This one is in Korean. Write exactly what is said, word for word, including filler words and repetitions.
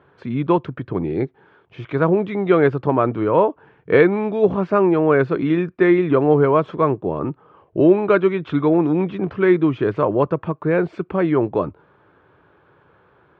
이도 두피토닉, 주식회사 홍진경에서 더 만두요, 엔구 화상영어에서 일 대일 영어회화 수강권, 온 가족이 즐거운 웅진 플레이 도시에서 워터파크 앤 스파 이용권,